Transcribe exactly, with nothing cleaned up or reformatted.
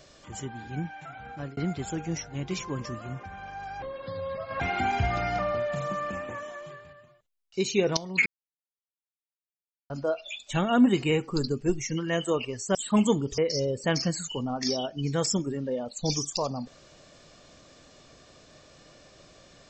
就是零，我零得做有数年的喜欢注音。一些让路的，像阿美的给可的，比如说来做给三创中个呃 San Francisco 那里啊，你到送个人的呀，从头错那么。